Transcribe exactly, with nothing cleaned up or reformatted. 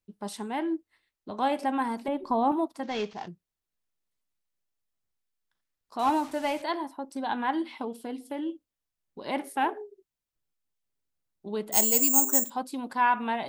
البشاميل لغاية لما هتلاقي قوامه ابتدى يتقل. قوامه ابتدى يتقل هتحطي بقى ملح وفلفل وقرفة وتقلبي. ممكن تحطي مكعب مرق